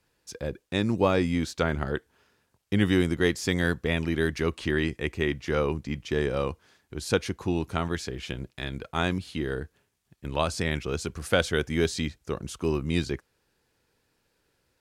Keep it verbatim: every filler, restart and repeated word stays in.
at N Y U Steinhardt, interviewing the great singer, band leader, Joe Keery, a k a. Joe, D J O. It was such a cool conversation, and I'm here in Los Angeles, a professor at the U S C Thornton School of Music.